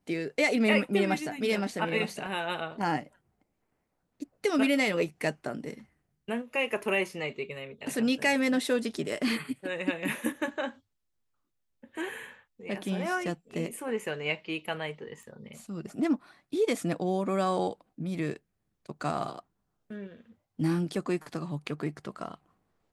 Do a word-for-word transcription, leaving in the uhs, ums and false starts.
ていう、いや、見れ、見れました。見れました、見れました。はい。行っても見れないのがいっかいあったんで。何回かトライしないといけないみたいな。そう、にかいめの正直で。はいはい。先にしちゃって。そうですよね。焼き行かないとですよね。そうです。でも、いいですね。オーロラを見るとか、うん、南極行くとか北極行くとか。